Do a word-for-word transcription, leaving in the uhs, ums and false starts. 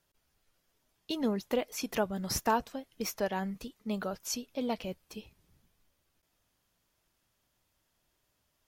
Inoltre si trovano statue, ristoranti, negozi e laghetti.